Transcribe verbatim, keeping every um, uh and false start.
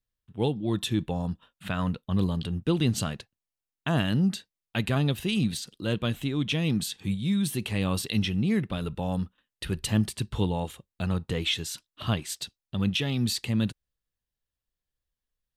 World War Two bomb found on a London building site. And a gang of thieves led by Theo James, who used the chaos engineered by the bomb to attempt to pull off an audacious heist. And when James came into